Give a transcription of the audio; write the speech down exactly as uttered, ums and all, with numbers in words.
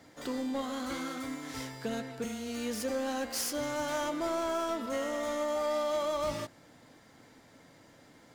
Туман, как призрак самого